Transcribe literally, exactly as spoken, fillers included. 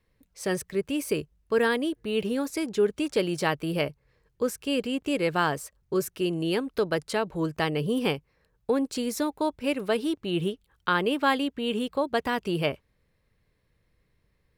संस्कृति से पुरानी पीढ़ियों से जुड़ती चली जाती है, उसके रीति रिवाज़, उसके नियम तो बच्चा भूलता नहीं है, उन चीज़ों को फिर वही पीढ़ी आने वाली पीढ़ी को बताती है।